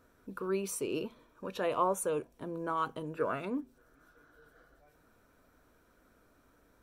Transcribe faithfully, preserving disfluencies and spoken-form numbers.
greasy, which I also am not enjoying.